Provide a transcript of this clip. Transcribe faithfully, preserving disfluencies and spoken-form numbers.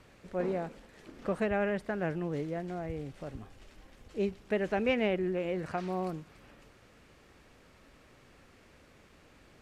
Podía coger, ahora están las nubes, ya no hay forma. Y, pero también el, el jamón